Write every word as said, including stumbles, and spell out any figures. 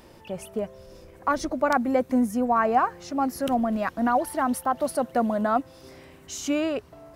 chestie. Aș cumpăra bilet în ziua aia și m-am dus în România. În Austria am stat o săptămână și